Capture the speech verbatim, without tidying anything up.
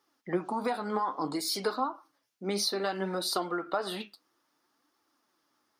Le Gouvernement en décidera, mais cela ne me semble pas utile.